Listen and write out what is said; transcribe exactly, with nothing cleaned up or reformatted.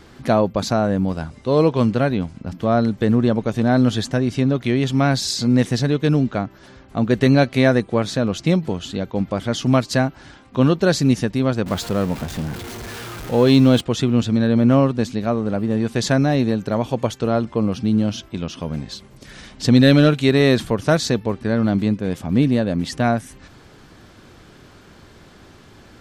o pasada de moda. Todo lo contrario, la actual penuria vocacional nos está diciendo que hoy es más necesario que nunca, aunque tenga que adecuarse a los tiempos y acompasar su marcha con otras iniciativas de pastoral vocacional. Hoy no es posible un seminario menor desligado de la vida diocesana y del trabajo pastoral con los niños y los jóvenes. El seminario menor quiere esforzarse por crear un ambiente de familia, de amistad,